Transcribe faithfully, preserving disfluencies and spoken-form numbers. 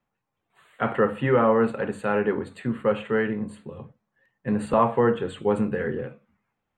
After a few hours, I decided it was too frustrating and slow, and the software just wasn't there yet.